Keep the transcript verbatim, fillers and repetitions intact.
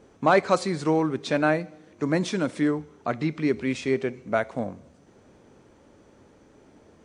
Mike Hussey's role with Chennai, to mention a few, are deeply appreciated back home.